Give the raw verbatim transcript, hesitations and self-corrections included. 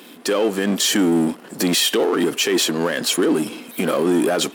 delve into the story of Chasing Rents, really, you know, as a